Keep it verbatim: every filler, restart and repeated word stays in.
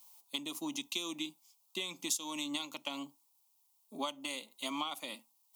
e ndefuuji kewɗi teŋti so woni ñankatan wadde e maafe